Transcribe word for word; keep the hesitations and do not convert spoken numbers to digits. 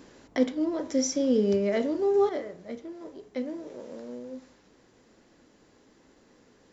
I don't know what to say I don't know what I don't know I don't know